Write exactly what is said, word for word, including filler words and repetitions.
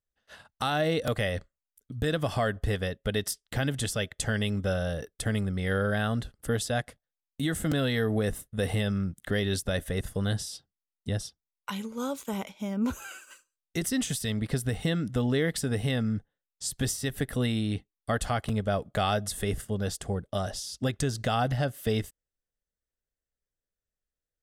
I, okay, bit of a hard pivot, but it's kind of just like turning the turning the mirror around for a sec. You're familiar with the hymn, Great is Thy Faithfulness? Yes? I love that hymn. It's interesting because the hymn, the lyrics of the hymn specifically are talking about God's faithfulness toward us. Like, does God have faith?